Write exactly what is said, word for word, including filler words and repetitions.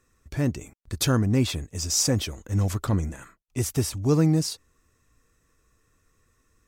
Pending, determination is essential in overcoming them. It's this willingness